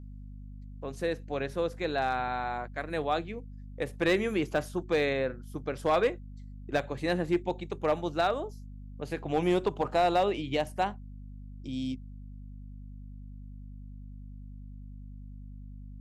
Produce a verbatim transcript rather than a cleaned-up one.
Entonces, por eso es que la carne Wagyu es premium y está súper, súper suave. La cocinas así poquito por ambos lados, no sé, como un minuto por cada lado y ya está. Y